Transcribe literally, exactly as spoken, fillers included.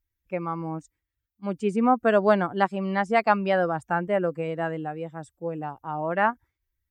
quemamos muchísimo, pero bueno, la gimnasia ha cambiado bastante a lo que era de la vieja escuela ahora.